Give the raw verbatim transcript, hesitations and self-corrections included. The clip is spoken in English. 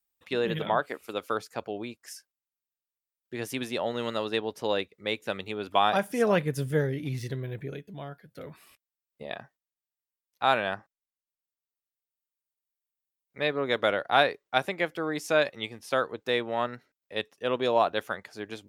manipulated yeah. the market for the first couple weeks because he was the only one that was able to like make them, and he was buying. I feel so. like it's very easy to manipulate the market, though. Yeah, I don't know. Maybe it'll get better. I I think after reset, and you can start with day one, it it'll be a lot different because they're just